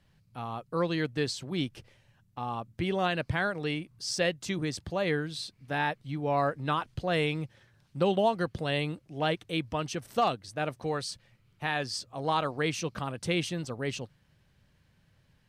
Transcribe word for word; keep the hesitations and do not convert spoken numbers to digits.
uh, earlier this week. Uh, Beilein apparently said to his players that you are not playing, no longer playing like a bunch of thugs. That, of course, has a lot of racial connotations, a racial